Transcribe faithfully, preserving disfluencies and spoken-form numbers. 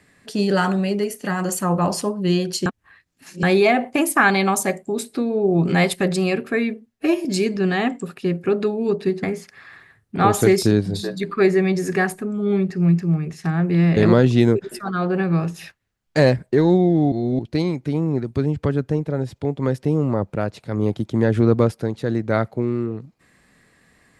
que ir lá no meio da estrada salvar o sorvete. Aí é pensar, né? Nossa, é custo, né? Tipo, é dinheiro que foi perdido, né? Porque produto e tudo mais. Com Nossa, esse tipo certeza. de coisa me desgasta muito, muito, muito, sabe? Eu É, é o imagino. profissional do negócio. É, eu tem, tem, depois a gente pode até entrar nesse ponto, mas tem uma prática minha aqui que me ajuda bastante a lidar com